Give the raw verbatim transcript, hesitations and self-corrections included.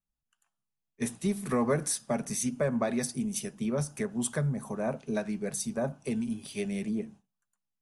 Steve Roberts participa en varias iniciativas que buscan mejorar la diversidad en ingeniería.